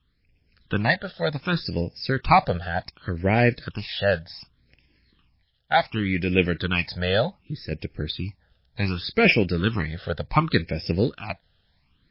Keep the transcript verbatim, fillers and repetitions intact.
The night before the festival, Sir Topham Hatt arrived at the sheds. "After you deliver tonight's mail," he said to Percy, "there's a special delivery for the pumpkin festival at